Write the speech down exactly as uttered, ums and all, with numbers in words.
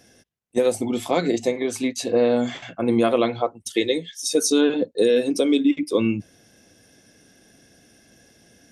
Ja, das ist 'ne gute Frage. Ich denke, das liegt, äh, an dem jahrelang harten Training, das jetzt, äh, äh, hinter mir liegt und